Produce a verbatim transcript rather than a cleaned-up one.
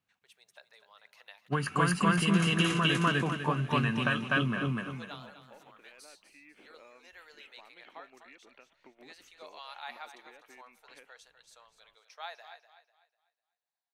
which means that they want to connect. Wisconsin tiene un clima de tipo continental húmedo. You're literally making it hard for yourself. Because if you go, oh, I have to perform for this person, and so I'm going to go try that.